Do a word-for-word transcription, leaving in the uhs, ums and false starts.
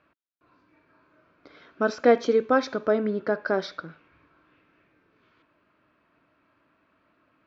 морская черепашка по имени какашка